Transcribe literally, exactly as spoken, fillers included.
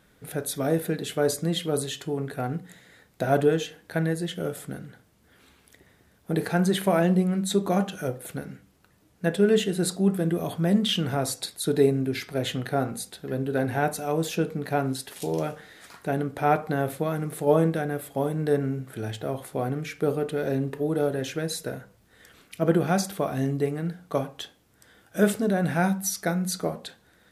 verzweifelt, ich weiß nicht, was ich tun kann. Dadurch kann er sich öffnen. Und er kann sich vor allen Dingen zu Gott öffnen. Natürlich ist es gut, wenn du auch Menschen hast, zu denen du sprechen kannst. Wenn du dein Herz ausschütten kannst vor deinem Partner, vor einem Freund, einer Freundin, vielleicht auch vor einem spirituellen Bruder oder Schwester. Aber du hast vor allen Dingen Gott. Öffne dein Herz ganz Gott.